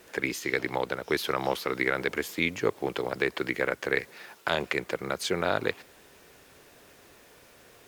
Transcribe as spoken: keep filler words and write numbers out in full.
caratteristica di Modena. Questa è una mostra di grande prestigio, appunto come ha detto di carattere anche internazionale.